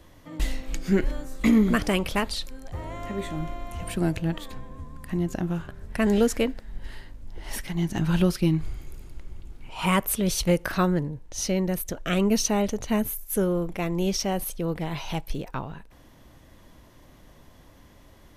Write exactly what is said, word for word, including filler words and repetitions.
Mach deinen Klatsch. Hab ich schon. Ich habe schon geklatscht. Kann jetzt einfach... Kann losgehen? Es kann jetzt einfach losgehen. Herzlich willkommen. Schön, dass du eingeschaltet hast zu Ganeshas Yoga Happy Hour.